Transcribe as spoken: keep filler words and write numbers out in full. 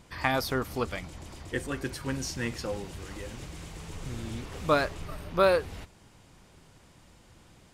has her flipping. It's like the twin snakes all over again. But, but